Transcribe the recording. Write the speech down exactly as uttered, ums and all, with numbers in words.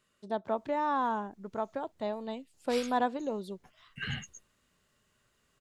da própria, do próprio hotel, né? Foi maravilhoso.